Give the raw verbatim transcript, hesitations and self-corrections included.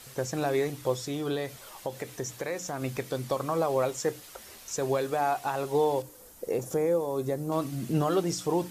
te hacen la vida imposible o que te estresan y que tu entorno laboral se, se vuelve a algo eh, feo, ya no, no lo disfrutas.